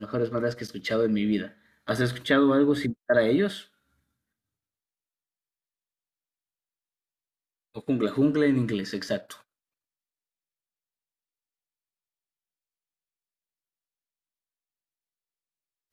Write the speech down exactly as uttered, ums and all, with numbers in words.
mejores bandas que he escuchado en mi vida. ¿Has escuchado algo similar a ellos? O jungla, jungla en inglés, exacto.